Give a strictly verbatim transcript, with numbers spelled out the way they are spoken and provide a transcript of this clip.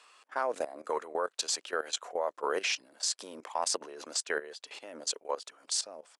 How then go to work to secure his cooperation in a scheme possibly as mysterious to him as it was to himself?